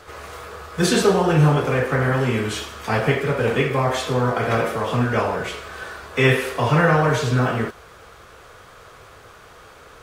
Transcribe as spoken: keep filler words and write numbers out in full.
This is the welding helmet that I primarily use. I picked it up at a big box store. I got it for one hundred dollars. If one hundred dollars is not in your